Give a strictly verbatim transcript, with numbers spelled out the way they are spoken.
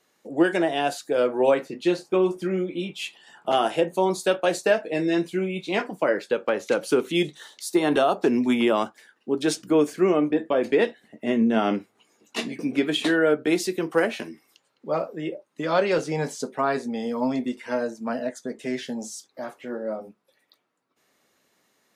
We're going to ask uh, Roy to just go through each uh, headphone step by step, and then through each amplifier step by step. So if you'd stand up, and we uh, we'll just go through them bit by bit, and um, you can give us your uh, basic impression. Well, the the Audio Zenith surprised me only because my expectations after um,